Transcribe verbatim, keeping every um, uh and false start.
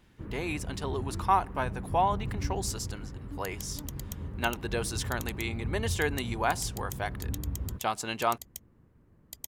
days until it was caught by the quality control systems in place. None of the doses currently being administered in the U S were affected. Johnson and Johnson